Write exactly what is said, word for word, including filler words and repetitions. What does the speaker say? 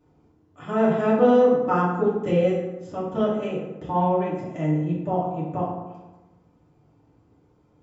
Her Herbal Bak Ku Teh Salted Egg Pork Ribs and Epok Epok